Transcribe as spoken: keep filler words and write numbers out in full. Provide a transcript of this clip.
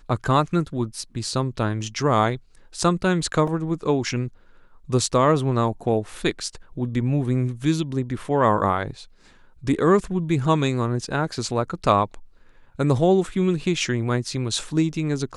A continent would be sometimes dry, sometimes covered with ocean. The stars we now call fixed would be moving visibly before our eyes. The earth would be humming on its axis like a top, and the whole of human history might seem as fleeting as a